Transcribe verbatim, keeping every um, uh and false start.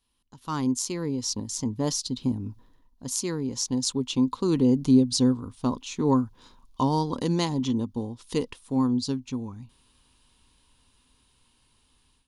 A fine seriousness invested him, a seriousness which included, the observer felt sure, all imaginable fit forms of joy.